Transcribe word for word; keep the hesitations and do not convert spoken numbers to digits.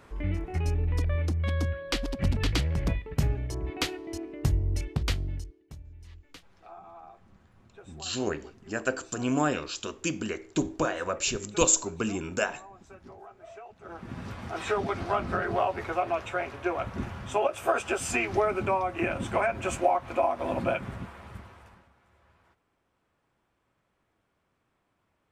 Джой, я так понимаю, что ты, блядь, тупая вообще в доску, блин, да? I'm sure it wouldn't run very well because I'm not trained to do it. So let's first just see where the dog is. Go ahead and just walk the dog a little bit.